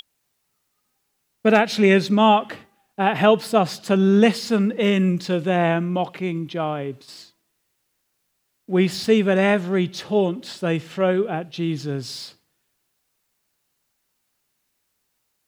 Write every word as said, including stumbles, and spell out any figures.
But actually, as Mark uh, helps us to listen in to their mocking jibes, we see that every taunt they throw at Jesus